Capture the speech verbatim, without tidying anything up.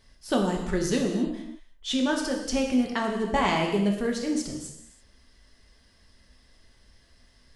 So I presume she must have taken it out of the bag in the first instance.